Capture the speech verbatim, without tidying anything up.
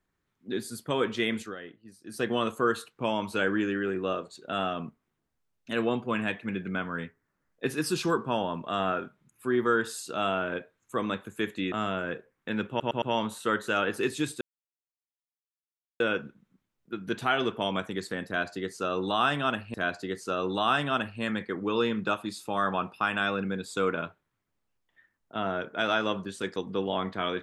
This is poet James Wright. He's it's like one of the first poems that I really really loved. Um, and at one point I had committed to memory. It's it's a short poem, uh, free verse uh, from like the fifties. Uh, and the po poem starts out. It's it's just uh, the the title of the poem I think is fantastic. It's uh, lying on a fantastic. It's uh, lying on a hammock at William Duffy's farm on Pine Island, Minnesota. Uh, I, I love just like the, the long title.